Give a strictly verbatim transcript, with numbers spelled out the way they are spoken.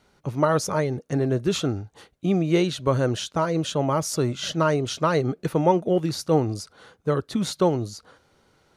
of Maris Ayin, and in addition, im yesh bahem shtayim shel masay shnayim shnayim, if among all these stones there are two stones